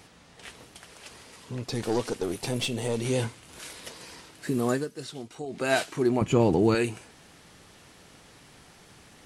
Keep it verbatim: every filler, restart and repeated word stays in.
Let me take a look at the retention head here. So, you know, I got this one pulled back pretty much all the way.